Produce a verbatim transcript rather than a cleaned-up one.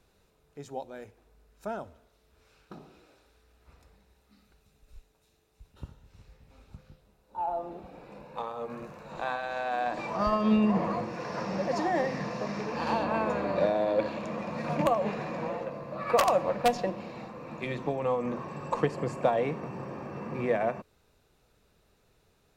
is what they found. Um, um, uh, um, I don't know. Uh, uh, whoa. God, what a question. He was born on Christmas Day. Yeah.